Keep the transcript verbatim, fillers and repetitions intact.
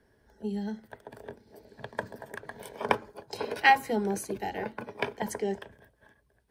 Yeah. I feel mostly better. That's good.